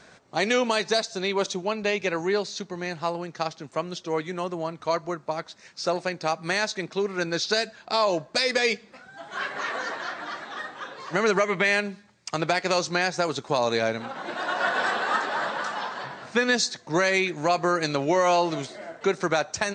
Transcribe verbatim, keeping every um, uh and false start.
I knew my destiny was to one day get a real Superman Halloween costume from the store. You know the one, cardboard box, cellophane top, mask included in the set. Oh, baby! Remember the rubber band on the back of those masks? That was a quality item. Thinnest gray rubber in the world. It was good for about ten